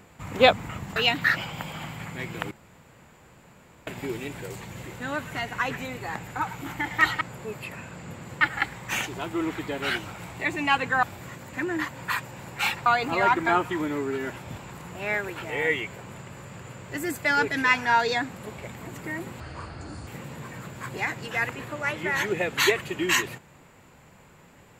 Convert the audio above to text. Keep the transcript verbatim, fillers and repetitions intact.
Yep. Oh, yeah. Meg knows. Do an intro. Philip says I do that. Oh. Good job. I'll go look at that other one. There's another girl. Come on. Oh, in here. I like the mouthy one over there. There we go. There you go. This is Philip good and job. Magnolia. Okay. That's good. Yeah, you got to be polite. You, you have yet to do this.